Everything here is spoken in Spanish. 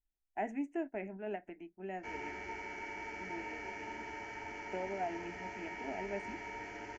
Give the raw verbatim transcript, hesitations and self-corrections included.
¿Has visto, por ejemplo, la película de, de Todo al mismo tiempo, algo así?